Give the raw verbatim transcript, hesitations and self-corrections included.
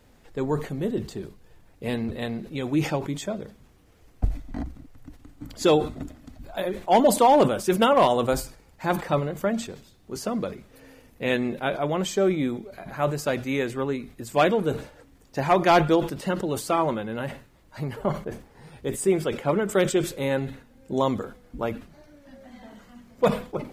that we're committed to. And, and you know, we help each other. So I, almost all of us, if not all of us, have covenant friendships with somebody. And I, I want to show you how this idea is really is vital to, to how God built the Temple of Solomon. And I, I know that it seems like covenant friendships and lumber. Like, what, what,